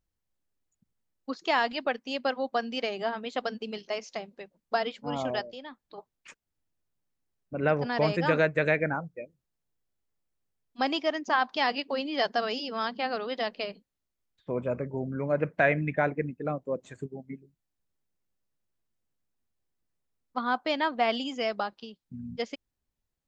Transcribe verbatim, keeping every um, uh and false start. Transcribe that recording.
उसके आगे पड़ती है, पर वो बंद ही रहेगा, हमेशा बंद ही मिलता है इस टाइम पे, बारिश बुरिश हो हाँ, जाती है ना तो। मतलब इतना कौन सी रहेगा। जगह, जगह का नाम क्या है? मणिकरण साहब के आगे कोई नहीं जाता भाई, वहां क्या करोगे जाके। सो जाते घूम लूंगा, जब टाइम निकाल के निकला हूं तो अच्छे से घूम ही लूँ। वहां पे ना वैलीज है बाकी, हम्म, जैसे